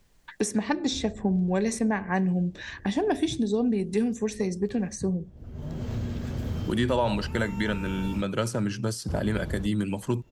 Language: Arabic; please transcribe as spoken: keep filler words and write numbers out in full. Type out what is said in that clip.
بس محدش شافهم ولا سمع عنهم، عشان مفيش نظام بيديهم فرصة يثبتوا نفسهم. ودي طبعا مشكلة كبيرة، إن المدرسة مش بس تعليم أكاديمي، المفروض